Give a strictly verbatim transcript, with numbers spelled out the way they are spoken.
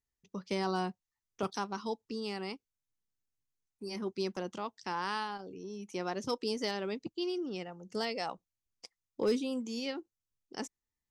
porque ela trocava roupinha, né? Tinha roupinha para trocar ali, tinha várias roupinhas, ela era bem pequenininha, era muito legal. Hoje em dia,